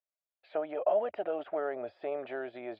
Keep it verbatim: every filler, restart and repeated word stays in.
So you owe it to those wearing the same jersey as